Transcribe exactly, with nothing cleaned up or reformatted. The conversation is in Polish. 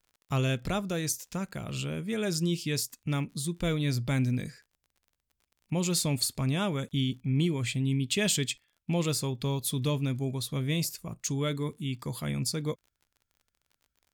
Ale prawda jest taka, że wiele z nich jest nam zupełnie zbędnych. Może są wspaniałe i miło się nimi cieszyć, może są to cudowne błogosławieństwa czułego i kochającego